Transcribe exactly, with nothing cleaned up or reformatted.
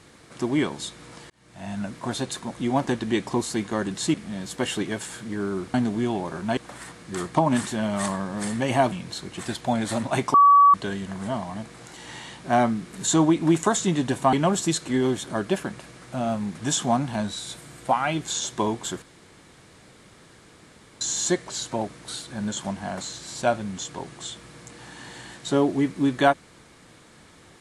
the wheels. And of course, that's, you want that to be a closely guarded seat, especially if you're behind the wheel or your opponent uh, or may have means, which at this point is unlikely. But, uh, you never know, right? Um, so we, we first need to define. You notice these gears are different. Um, this one has five spokes or six spokes, and this one has seven spokes. So we've we've got